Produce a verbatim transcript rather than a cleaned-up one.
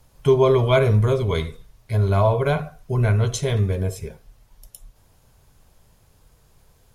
Tuvo lugar en Broadway, en la obra "Una noche en Venecia".